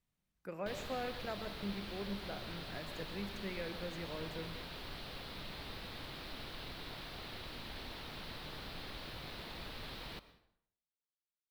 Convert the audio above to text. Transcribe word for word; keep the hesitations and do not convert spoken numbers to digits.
Geräuschvoll klapperten die Bodenplatten, als der Briefträger über sie rollte.